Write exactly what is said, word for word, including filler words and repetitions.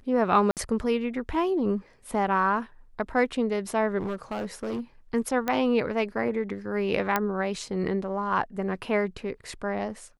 "You have almost completed your painting," said I, approaching to observe it more closely, and surveying it with a greater degree of admiration and delight than I cared to express.